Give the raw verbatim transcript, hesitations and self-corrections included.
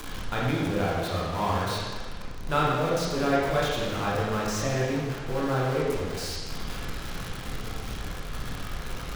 I knew that I was on Mars. Not once did I question either my sanity or my wakefulness.